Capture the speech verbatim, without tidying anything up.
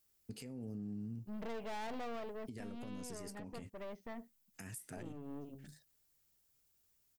que un... un regalo o algo así. Y ya lo conoces y es como que... sorpresa. Ah, está bien.